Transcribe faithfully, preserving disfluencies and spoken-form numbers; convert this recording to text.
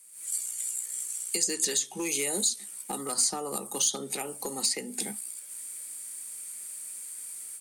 És de tres crugies, amb la sala del cos central com a centre.